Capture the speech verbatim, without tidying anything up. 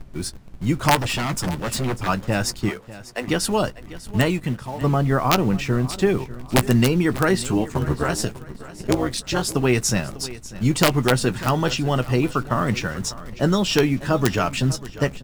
You call the shots on what's in your podcast queue. And guess what? Now you can call them on your auto insurance too, with the Name Your Price tool from Progressive. It works just the way it sounds. You tell Progressive how much you want to pay for car insurance, and they'll show you coverage options that